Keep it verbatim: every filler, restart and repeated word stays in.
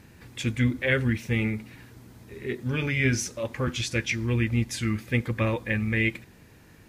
to do everything, it really is a purchase that you really need to think about and make.